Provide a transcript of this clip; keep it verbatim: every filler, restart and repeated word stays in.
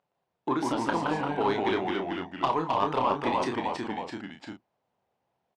ഒരു സംഘം പോയെങ്കിലും അവൾ മാത്രമാണ് തിരിച്ചു തിരിച്ചു തിരിച്ചു തിരിച്ചു